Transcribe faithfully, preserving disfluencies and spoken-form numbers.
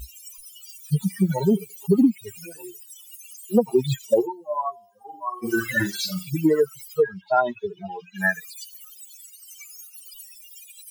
这是我们不理解的，那不是佛啊，佛啊，这是 some clear certain scientific genetics.